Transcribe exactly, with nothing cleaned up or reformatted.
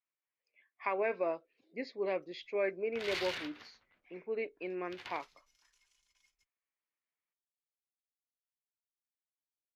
However, this would have destroyed many neighborhoods, including Inman Park.